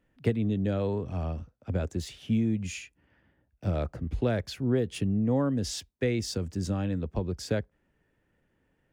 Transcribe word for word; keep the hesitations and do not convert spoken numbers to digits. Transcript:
getting to know uh, about this huge, uh, complex, rich, enormous space of design in the public sector.